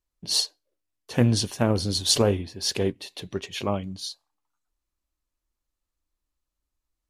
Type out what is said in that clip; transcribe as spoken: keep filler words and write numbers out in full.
Tens of thousands of slaves escaped to British lines.